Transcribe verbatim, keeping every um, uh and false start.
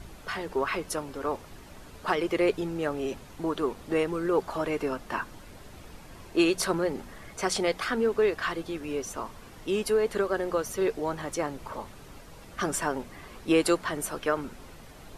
팔고 할 정도로 관리들의 인명이 모두 뇌물로 거래되었다. 이 첨은 자신의 탐욕을 가리기 위해서 이조에 들어가는 것을 원하지 않고 항상 예조 판서 겸